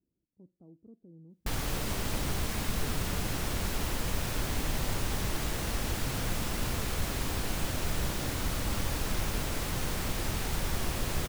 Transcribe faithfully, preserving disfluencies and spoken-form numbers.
O tau proteinu